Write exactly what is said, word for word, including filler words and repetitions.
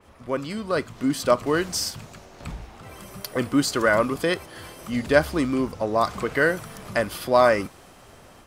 when you like boost upwards and boost around with it, you definitely move a lot quicker, and flying